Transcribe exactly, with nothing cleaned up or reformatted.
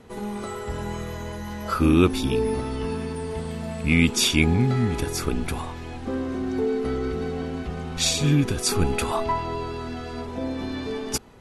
和平与情欲的村庄，诗的村庄。